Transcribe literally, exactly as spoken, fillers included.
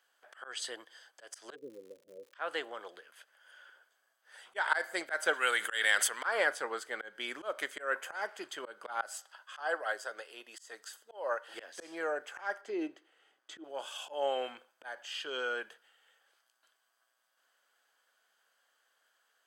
person that's living in the house how they want to live. Yeah, I think that's a really great answer. My answer was going to be, look, if you're attracted to a glass high-rise on the eighty-sixth floor, yes. then you're attracted to a home that should